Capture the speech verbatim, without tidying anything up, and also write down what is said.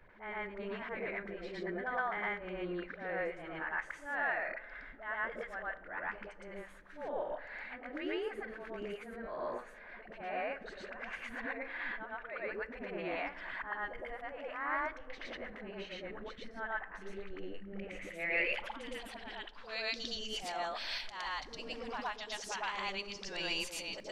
And then you have your implementation in the middle, and then you close them like so. That is what bracket is for. And the reason for these symbols, okay, which are not great with picking here, um, is that they add extra information which is not absolutely necessary. It's a quirky detail that we can quite justify adding into the meeting.